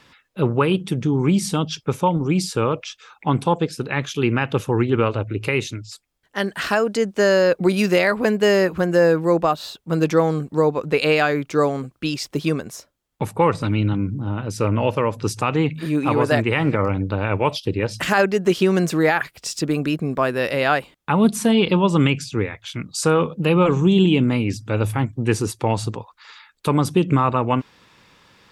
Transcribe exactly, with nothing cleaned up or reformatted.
a way to do research, perform research on topics that actually matter for real-world applications. And how did the, were you there when the when the robot, when the drone robot, the A I drone beat the humans? Of course. I mean, um, uh, as an author of the study, you, you I was in the hangar and uh, I watched it, yes. How did the humans react to being beaten by the A I? I would say it was a mixed reaction. So they were really amazed by the fact that this is possible. Thomas Bittmader, one